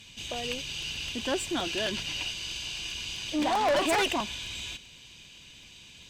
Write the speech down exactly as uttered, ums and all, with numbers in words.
Buddy. It does smell good. No, it's like...